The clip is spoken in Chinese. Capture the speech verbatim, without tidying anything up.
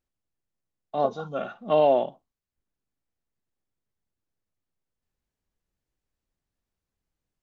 哦，真的哦，